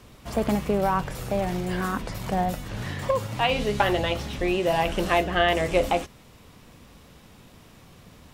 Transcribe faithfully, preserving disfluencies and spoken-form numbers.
I've taken a few rocks. They are not good. I usually find a nice tree that I can hide behind or get